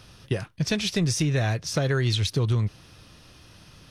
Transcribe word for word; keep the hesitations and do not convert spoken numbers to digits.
Yeah. It's interesting to see that cideries are still doing